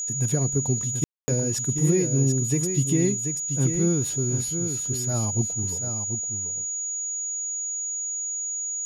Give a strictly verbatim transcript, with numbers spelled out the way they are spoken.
C'est une affaire un peu compliquée. Euh, est-ce que vous pouvez nous, nous, vous expliquer, nous expliquer un peu ce, un peu ce, ce que ça recouvre, ça recouvre